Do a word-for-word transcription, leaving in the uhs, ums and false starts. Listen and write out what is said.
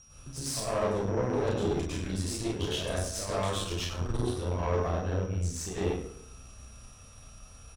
These are the more likely to be distinguished as stars which compose them are by no means big.